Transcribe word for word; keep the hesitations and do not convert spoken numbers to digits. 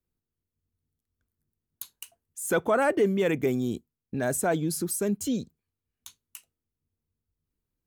Sakwara da miyar ganye na sa Yusuf santi.